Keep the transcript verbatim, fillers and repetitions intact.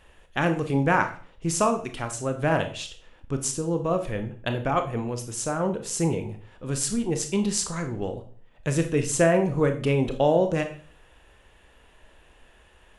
And looking back, he saw that the castle had vanished, but still above him and about him was the sound of singing, of a sweetness indescribable, as if they sang who had gained all that